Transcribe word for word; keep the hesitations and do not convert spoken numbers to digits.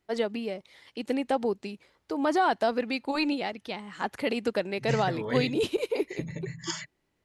जब भी है, इतनी तब होती तो मजा आता। फिर भी कोई नहीं यार, क्या है, हाथ खड़ी तो करने करवा ली, कोई वही। नहीं।